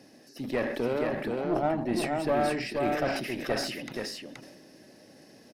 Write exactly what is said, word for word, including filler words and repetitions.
Instigateur de courant des usages et gratifications.